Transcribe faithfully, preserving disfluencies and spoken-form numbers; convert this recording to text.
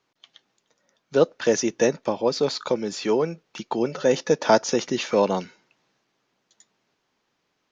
Wird Präsident Barrosos Kommission die Grundrechte tatsächlich fördern?